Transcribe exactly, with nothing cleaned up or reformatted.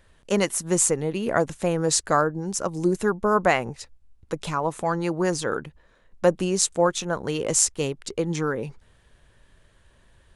In its vicinity are the famous gardens of Luther Burbank, the California Wizard, but these fortunately escaped injury.